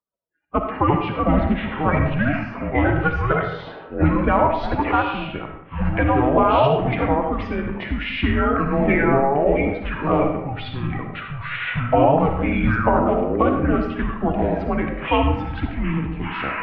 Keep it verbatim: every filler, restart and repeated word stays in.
Approach these strangers with respect without attacking them, and allow the other person to share their point of view. All of these are of utmost importance when it comes to communication.